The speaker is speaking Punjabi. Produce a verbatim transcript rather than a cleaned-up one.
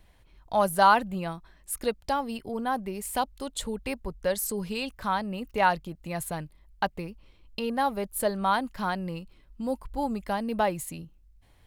ਔਜ਼ਾਰ ਦੀਆਂ ਸਕ੍ਰਿਪਟਾਂ ਵੀ ਉਨ੍ਹਾਂ ਦੇ ਸਭ ਤੋਂ ਛੋਟੇ ਪੁੱਤਰ ਸੋਹੇਲ ਖਾਨ ਨੇ ਤਿਆਰ ਕੀਤੀਆਂ ਸਨ ਅਤੇ ਇਨ੍ਹਾਂ ਵਿੱਚ ਸਲਮਾਨ ਖਾਨ ਨੇ ਮੁੱਖ ਭੂਮਿਕਾ ਨਿਭਾਈ ਸੀ।